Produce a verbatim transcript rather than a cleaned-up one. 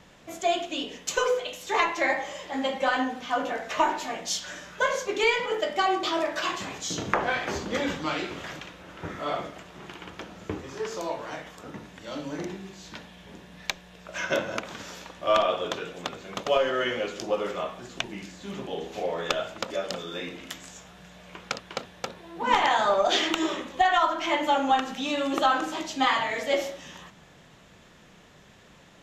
Stake the tooth extractor and the gunpowder cartridge. Let us begin with the gunpowder cartridge. Uh, excuse me. Uh, is this all right for young ladies? uh, the gentleman is inquiring as to whether or not this will be suitable for yes, young ladies. Well, that all depends on one's views on such matters. If